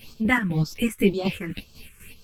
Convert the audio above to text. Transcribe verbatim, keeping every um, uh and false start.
damos este viaje al